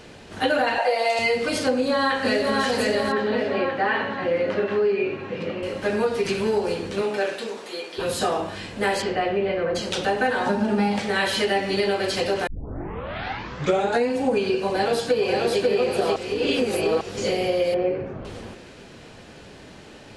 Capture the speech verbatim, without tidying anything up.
Allora, eh, questa mia eh, moneta eh, per voi, eh, per molti di voi, non per tutti, lo so, nasce dal millenovecentottantanove, per me nasce dal millenovecentottantanove, data in cui Omero Spero, Spero, Spero, Spero, Spero,